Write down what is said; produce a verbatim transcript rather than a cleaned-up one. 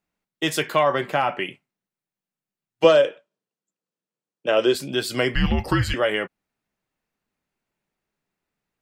it's a carbon copy. But now this this may be a little crazy right here.